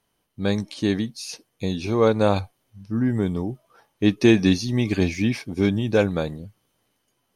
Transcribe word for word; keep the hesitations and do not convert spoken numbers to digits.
Mankiewicz et Johanna Blumenau étaient des immigrés juifs venus d'Allemagne.